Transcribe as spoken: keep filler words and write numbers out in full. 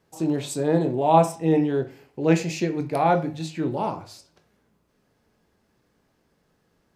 in your sin and lost in your relationship with God, but just you're lost.